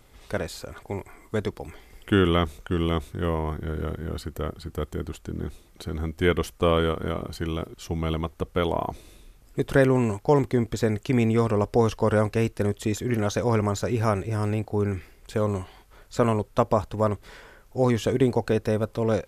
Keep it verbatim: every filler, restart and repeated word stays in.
kädessään kuin vetypommi. Kyllä, kyllä, joo, ja, ja, ja sitä, sitä tietysti niin senhän tiedostaa ja, ja sillä sumeilematta pelaa. Nyt reilun kolmekymppisen Kimin johdolla Pohjois-Korea on kehittänyt siis ydinaseohjelmansa ihan, ihan niin kuin se on sanonut tapahtuvan. Ohjus- ja ydinkokeet eivät ole